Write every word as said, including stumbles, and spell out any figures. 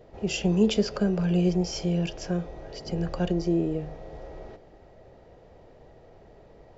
ишемическая болезнь сердца стенокардия